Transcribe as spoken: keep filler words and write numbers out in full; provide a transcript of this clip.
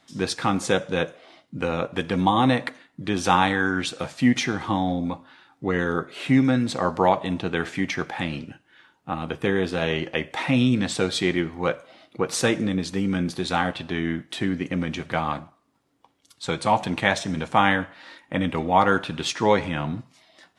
this concept that the, the demonic desires a future home where humans are brought into their future pain. Uh, that there is a, a pain associated with what, what Satan and his demons desire to do to the image of God. So it's often cast him into fire and into water to destroy him.